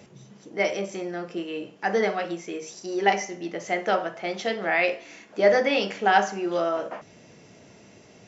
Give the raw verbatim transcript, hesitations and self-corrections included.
that as in okay other than what he says he likes to be the center of attention right the other day in class we were